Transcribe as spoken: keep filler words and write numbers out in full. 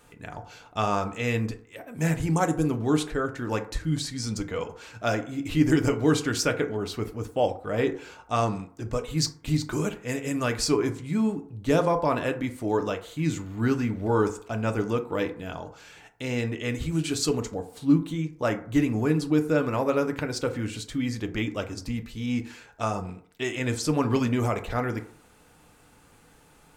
now. Um, and man, he might have been the worst character like two seasons ago, uh, either the worst or second worst with, with Falk, right? Um, but he's he's good. And, and like, so if you gave up on Ed before, like he's really worth another look right now. And and he was just so much more fluky, like getting wins with them and all that other kind of stuff. He was just too easy to bait, like his D P. Um, and if someone really knew how to counter the